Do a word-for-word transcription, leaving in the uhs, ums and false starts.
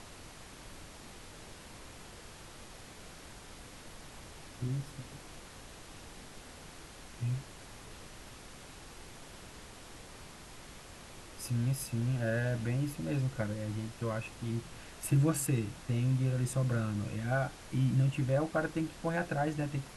Isso. Sim, sim, é bem isso mesmo, cara. É, gente, eu acho que se você tem um dinheiro ali sobrando e, a, e não tiver, o cara tem que correr atrás, né? Tem que